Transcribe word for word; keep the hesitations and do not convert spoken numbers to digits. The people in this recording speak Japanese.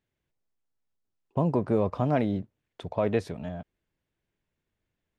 バンコクはかなり都会ですよね。